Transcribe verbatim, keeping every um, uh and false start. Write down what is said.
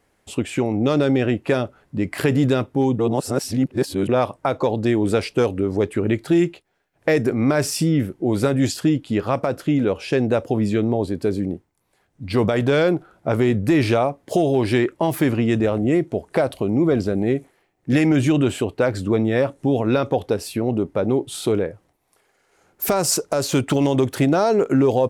construction non américain des crédits d'impôt dans un slip des dollars accordés aux acheteurs de voitures électriques, aide massive aux industries qui rapatrient leur chaîne d'approvisionnement aux États-Unis. Joe Biden avait déjà prorogé en février dernier, pour quatre nouvelles années, les mesures de surtaxe douanière pour l'importation de panneaux solaires. Face à ce tournant doctrinal, l'Europe